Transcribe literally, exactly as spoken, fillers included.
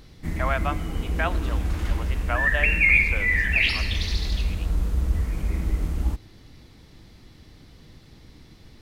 However, he felt ill and was invalidated from service and unfit for duty.